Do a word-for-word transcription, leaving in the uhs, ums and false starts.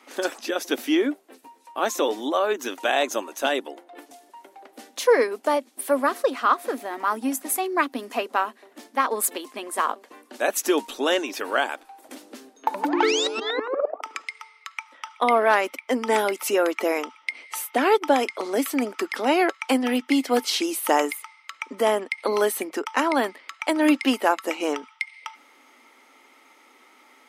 Just a few? I saw loads of bags on the table. True, but for roughly half of them, I'll use the same wrapping paper. That will speed things up. That's still plenty to wrap. Alright, now it's your turn. Start by listening to Claire and repeat what she says. Then listen to Alan and repeat after him.